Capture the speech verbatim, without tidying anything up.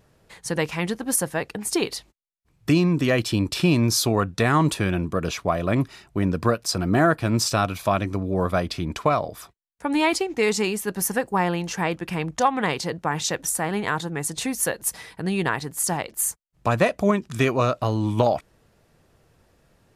So they came to the Pacific instead. Then the eighteen tens saw a downturn in British whaling when the Brits and Americans started fighting the War of eighteen twelve. From the eighteen thirties, the Pacific whaling trade became dominated by ships sailing out of Massachusetts in the United States. By that point, there were a lot